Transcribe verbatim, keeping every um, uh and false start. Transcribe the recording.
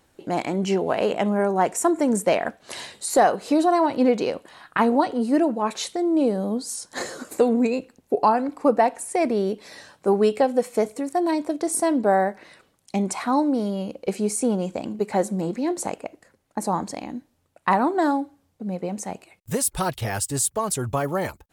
and joy, and we were like, something's there. So here's what I want you to do. I want you to watch the news the week on Quebec City, the week of the fifth through the ninth of December, and tell me if you see anything, because maybe I'm psychic. That's all I'm saying. I don't know, but maybe I'm psychic. This podcast is sponsored by Ramp.